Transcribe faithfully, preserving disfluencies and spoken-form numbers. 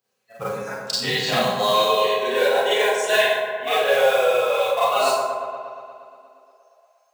Insyaallah. Itu dia. Nanti kan slide dia ada empat belas